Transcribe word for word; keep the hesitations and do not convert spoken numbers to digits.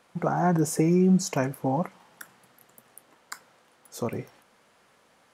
to add the same style for sorry